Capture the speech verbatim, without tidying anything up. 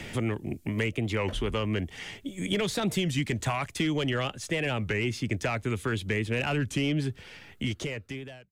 and making jokes with them. And, you know, some teams you can talk to when you're standing on base. You can talk to the first baseman. Other teams, you can't do that.